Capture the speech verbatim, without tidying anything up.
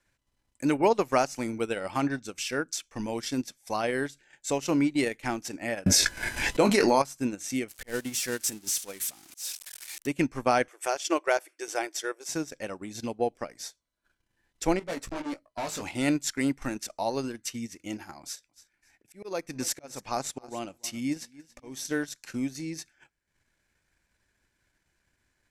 In the world of wrestling, where there are hundreds of shirts, promotions, flyers, social media accounts, and ads, don't get lost in the sea of parody shirts and display fonts. They can provide professional graphic design services at a reasonable price. twenty by twenty also hand screen prints all of their tees in-house. If you would like to discuss a possible run of tees, posters, koozies,